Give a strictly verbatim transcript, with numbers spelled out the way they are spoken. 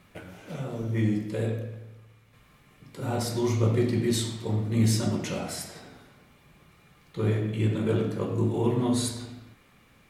Vidite, ta služba biti biskupom nije samo čast. To je jedna velika odgovornost